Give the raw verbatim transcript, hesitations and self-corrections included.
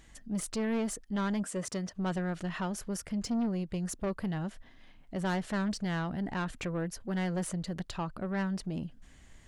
mysterious, non-existent mother of the house was continually being spoken of, as I found now and afterwards when I listened to the talk around me.